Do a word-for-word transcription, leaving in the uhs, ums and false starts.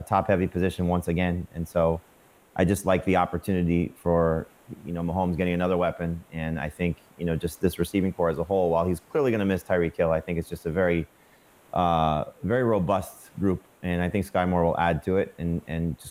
top heavy position once again. And so I just like the opportunity for, you know, Mahomes getting another weapon. And I think, you know, just this receiving core as a whole, while he's clearly going to miss Tyreek Hill, I think it's just a very, uh, very robust group. And I think Sky Moore will add to it and, and just